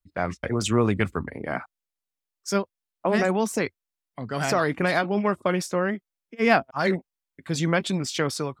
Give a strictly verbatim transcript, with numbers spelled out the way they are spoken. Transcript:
Um, it was really good for me. Yeah. So, oh, and I will say, oh, go ahead. Sorry, can I add one more funny story? Yeah, yeah. I because you mentioned this show Silicon